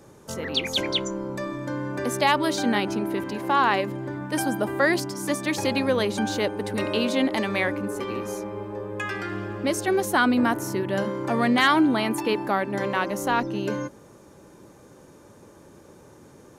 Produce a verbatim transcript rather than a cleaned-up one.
cities. Established in nineteen fifty-five, this was the first sister-city relationship between Asian and American cities. Mister Masami Matsuda, a renowned landscape gardener in Nagasaki,